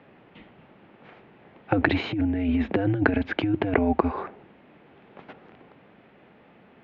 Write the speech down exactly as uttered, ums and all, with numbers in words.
Агрессивная езда на городских дорогах.